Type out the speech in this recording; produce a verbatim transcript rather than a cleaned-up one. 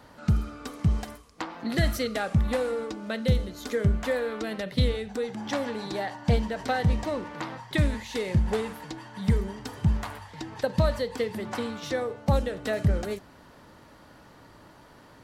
Listen up, yo, my name is Jojo, and I'm here with Julia, and the party crew to share with you the Positivity Show on Otaku.